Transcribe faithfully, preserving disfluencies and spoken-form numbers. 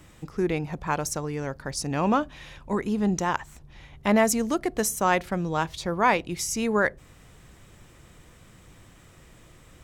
including hepatocellular carcinoma or even death. And as you look at the slide from left to right, you see where